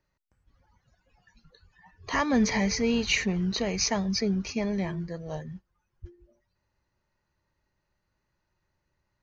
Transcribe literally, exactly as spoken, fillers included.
他们才是一群最丧尽天良的人。